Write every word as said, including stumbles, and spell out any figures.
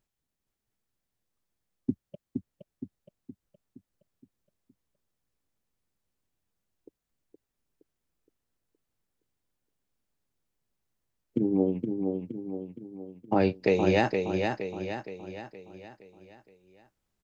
Hồi kỳ á, hồi kỳ á, hồi kỳ á.